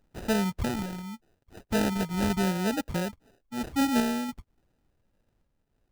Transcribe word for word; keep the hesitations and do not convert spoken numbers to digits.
Same time, Standard Media Limited is removed.